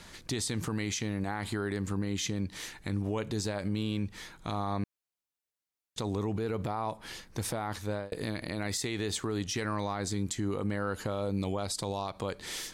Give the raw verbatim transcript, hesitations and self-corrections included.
disinformation and accurate information, and what does that mean? Um, a little bit about the fact that, and, and I say this really generalizing to America and the West a lot, but